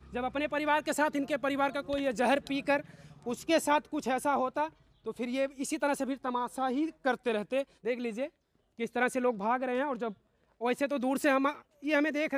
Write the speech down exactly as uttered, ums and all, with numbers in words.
जब अपने परिवार के साथ इनके परिवार का कोई जहर पीकर उसके साथ कुछ ऐसा होता तो फिर ये इसी तरह से फिर तमाशा ही करते रहते। देख लीजिए किस तरह से लोग भाग रहे हैं, और जब वैसे तो दूर से हम ये हमें देख